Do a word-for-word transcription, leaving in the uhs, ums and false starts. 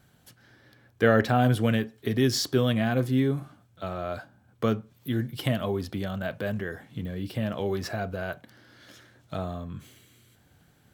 There are times when it, it is spilling out of you, uh, but you're, you can't always be on that bender. You know, you can't always have that, um,